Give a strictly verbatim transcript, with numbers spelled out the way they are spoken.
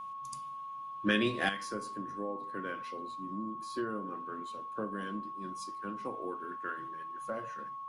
Many access-controlled credentials' unique serial numbers are programmed in sequential order during manufacturing.